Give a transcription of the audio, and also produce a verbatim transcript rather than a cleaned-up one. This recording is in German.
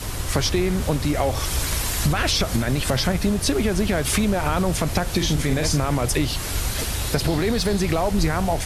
verstehen und die auch wahrscheinlich, nein, nicht wahrscheinlich, die mit ziemlicher Sicherheit viel mehr Ahnung von taktischen Finessen haben als ich. Das Problem ist, wenn sie glauben, sie haben auch